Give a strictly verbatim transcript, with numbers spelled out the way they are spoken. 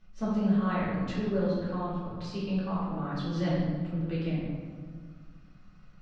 something higher than two wills in conflict seeking compromise was in it from the beginning.